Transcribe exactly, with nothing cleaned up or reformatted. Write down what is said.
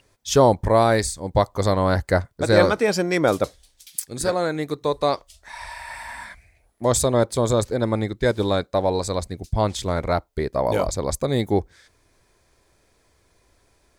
Sean Price on pakko sanoa ehkä. Mä tiedän, se, mä tiedän sen nimeltä. No sellainen niinku tota... Vois sanoa, että se on sellaista enemmän niinku tietyllä tavalla sellaista niinku punchline-räppiä tavallaan. Joo. Sellaista niinku...